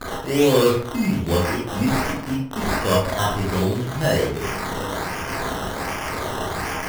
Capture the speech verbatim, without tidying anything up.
Or see what it used to be stuck at his own head.